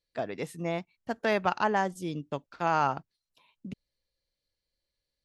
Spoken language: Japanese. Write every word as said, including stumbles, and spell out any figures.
カルですね。例えばアラジンとか、